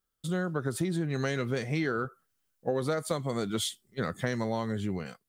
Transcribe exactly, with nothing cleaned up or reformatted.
because he's in your main event here, or was that something that just, you know, came along as you went?